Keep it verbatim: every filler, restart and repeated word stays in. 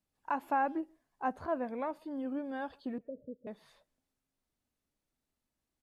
Affable, à travers l'infinie rumeur qui le sacre chef